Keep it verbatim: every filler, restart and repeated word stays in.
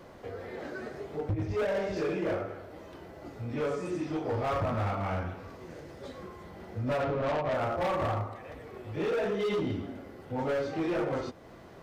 Kupitia hii sheria ndio sisi tuko hapa na amani, na tunaomba ya kwamba vile nyinyi mmeshikilia